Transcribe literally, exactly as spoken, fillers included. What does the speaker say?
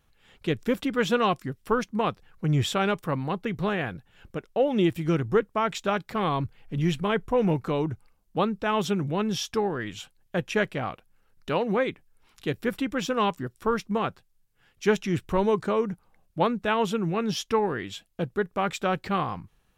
Get fifty percent off your first month when you sign up for a monthly plan, but only if you go to BritBox dot com and use my promo code one thousand one stories at checkout. Don't wait. Get fifty percent off your first month. Just use promo code one thousand one stories at BritBox dot com.